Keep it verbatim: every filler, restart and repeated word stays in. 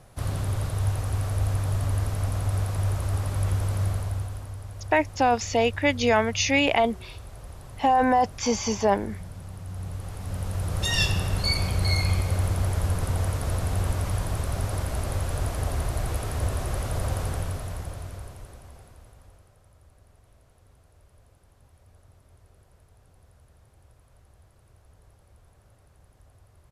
Aspects of sacred geometry and Hermeticism.